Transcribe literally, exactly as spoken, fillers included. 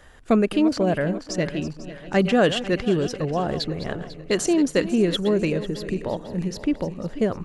From the king's letter, said he, I judged that he was a wise man. It seems that he is worthy of his people, and his people of him.